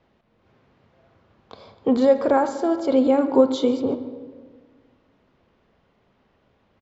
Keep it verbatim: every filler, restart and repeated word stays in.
джек рассел терьер год жизни